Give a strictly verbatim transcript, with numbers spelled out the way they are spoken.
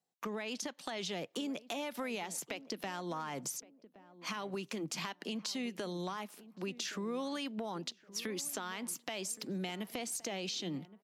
greater pleasure in every aspect of our lives, how we can tap into the life we truly want through science-based manifestation,